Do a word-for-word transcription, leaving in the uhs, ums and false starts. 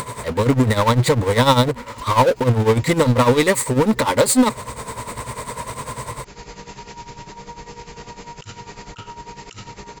Cyber गुन्यांवांच्या भंयान हांव अनवळखी नंबरावयले फोन काडच ना.